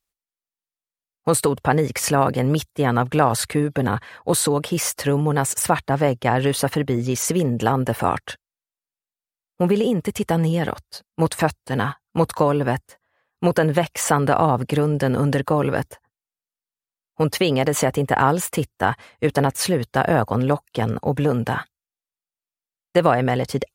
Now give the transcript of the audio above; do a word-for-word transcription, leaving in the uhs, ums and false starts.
Hon stod panikslagen mitt i en av glaskuberna och såg hisstrummornas svarta väggar rusa förbi i svindlande fart. Hon ville inte titta neråt, mot fötterna, mot golvet, mot den växande avgrunden under golvet. Hon tvingade sig att inte alls titta utan att sluta ögonlocken och blunda. Det var emellertid